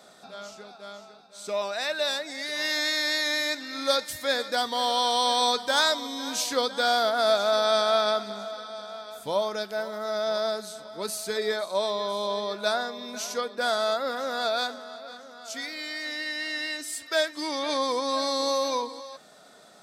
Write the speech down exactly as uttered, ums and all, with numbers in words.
سائل این لطف دمادم شدم، فارغ از غصه عالم شدم. چیست بگو